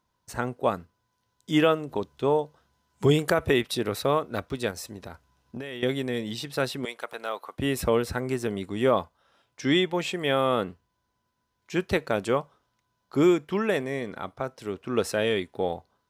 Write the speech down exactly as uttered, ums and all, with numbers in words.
상권 이런 곳도 무인 카페 입지로서 나쁘지 않습니다. 네, 여기는 이십사 시 무인 카페 나우커피 서울 상계점이고요. 주위 보시면 주택가죠. 그 둘레는 아파트로 둘러싸여 있고